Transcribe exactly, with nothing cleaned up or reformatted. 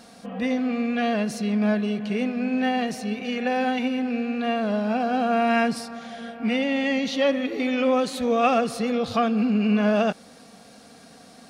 رب الناس ملك الناس إله الناس من شر الوسواس الخناس